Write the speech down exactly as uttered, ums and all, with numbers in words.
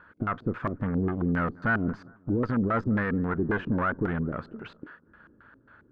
absolutely making no sense, wasn't resonating with additional equity investors.